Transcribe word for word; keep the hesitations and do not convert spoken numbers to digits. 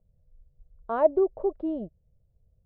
আর দুঃখ কি?